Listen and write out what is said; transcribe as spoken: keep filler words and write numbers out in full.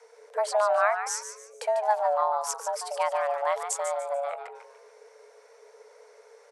Personal marks, two little moles close together on the left side of the neck.